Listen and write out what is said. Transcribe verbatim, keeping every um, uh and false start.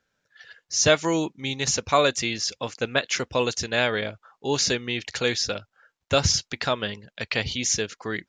Several municipalities of the metropolitan area also moved closer, thus becoming a cohesive group.